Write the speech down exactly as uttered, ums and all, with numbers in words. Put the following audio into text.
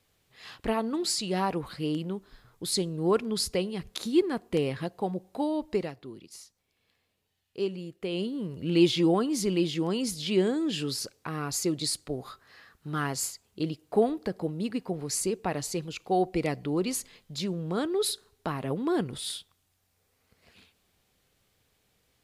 Para anunciar o reino, o Senhor nos tem aqui na terra como cooperadores. Ele tem legiões e legiões de anjos a seu dispor, mas Ele conta comigo e com você para sermos cooperadores de humanos para humanos.